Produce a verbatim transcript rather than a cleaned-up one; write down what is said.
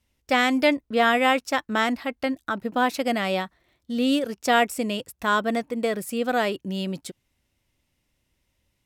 Tandon വ്യാഴാഴ്ച Manhattan അഭിഭാഷകനായ Lee റിച്ചാർഡ്സിനെ സ്ഥാപനത്തിന്റെ റിസീവറായി നിയമിച്ചു.